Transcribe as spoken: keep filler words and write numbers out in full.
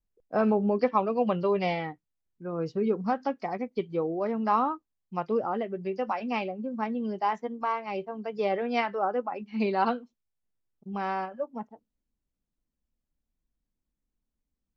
Ờ, một một cái phòng đó của mình tôi nè, rồi sử dụng hết tất cả các dịch vụ ở trong đó, mà tôi ở lại bệnh viện tới bảy ngày lận, chứ không phải như người ta xin ba ngày xong người ta về đâu nha, tôi ở tới bảy ngày lận. Mà lúc mà th-